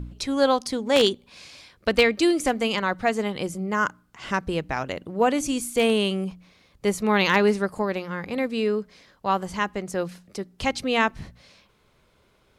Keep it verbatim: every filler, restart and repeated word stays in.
too little, too late, but they're doing something and our president is not happy about it. What is he saying this morning? I was recording our interview while this happened, so f- to catch me up,